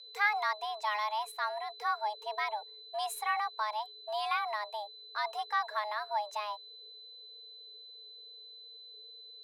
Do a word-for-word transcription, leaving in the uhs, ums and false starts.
ତଥା ନଦୀ ଜଳରେ ସମୃଦ୍ଧ ହୋଇଥିବାରୁ ମିଶ୍ରଣ ପରେ ନୀଳା ନଦୀ ଅଧିକ ଘନ ହୋଇଯାଏ।